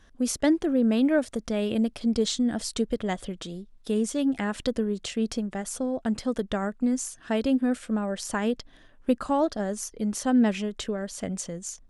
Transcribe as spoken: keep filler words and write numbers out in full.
We spent the remainder of the day in a condition of stupid lethargy, gazing after the retreating vessel until the darkness, hiding her from our sight, recalled us in some measure to our senses.